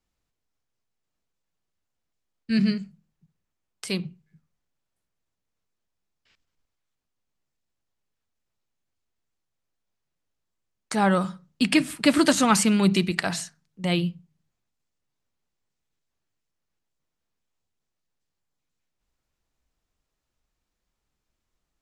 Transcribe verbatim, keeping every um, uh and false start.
Ujú, sí. Claro. ¿Y qué, qué frutas son así muy típicas de ahí?